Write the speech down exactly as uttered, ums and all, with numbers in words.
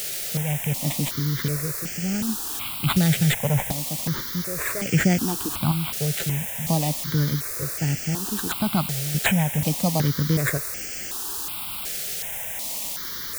meg elképesztő stílusérzetük van, és más-más korosztályokat hoztunk össze, és meghívtam a Miskolci balettből egy pártányt is, és Tatabájon csináltunk egy kabarétot,